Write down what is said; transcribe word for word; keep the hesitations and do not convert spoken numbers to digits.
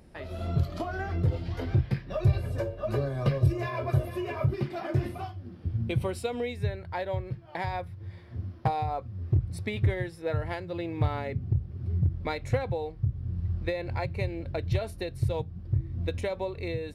If for some reason I don't have uh, speakers that are handling my my treble, then I can adjust it so the treble is